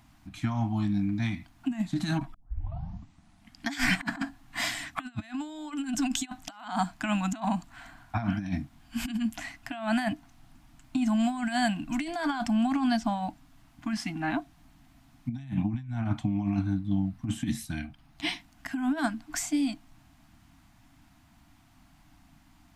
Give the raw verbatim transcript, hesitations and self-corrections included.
귀여워 보이는데 네. 실제 좀 그래서 외모는 좀 귀엽다 그런 거죠? 아, 네. 그러면은 이 동물은 우리나라 동물원에서 볼 수 있나요? 네, 우리나라 동물원에서도 볼 수 있어요. 그러면 혹시